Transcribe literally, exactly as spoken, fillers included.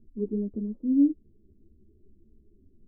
Would you like a massager?